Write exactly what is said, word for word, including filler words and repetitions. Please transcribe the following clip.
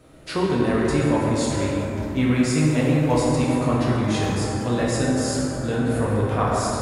Through the narrative of history, erasing any positive contributions or lessons learned from the past.